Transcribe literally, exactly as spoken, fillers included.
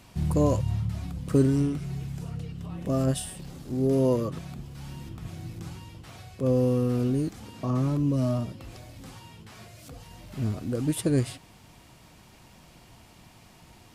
kok berpassword pelit amat. Nah, nggak bisa guys.